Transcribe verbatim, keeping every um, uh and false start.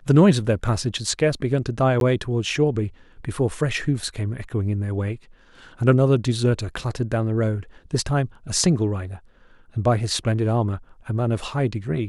The noise of their passage had scarce begun to die away towards Shoreby before fresh hoofs came echoing in their wake, and another deserter clattered down the road, this time a single rider, and by his splendid armour a man of high degree.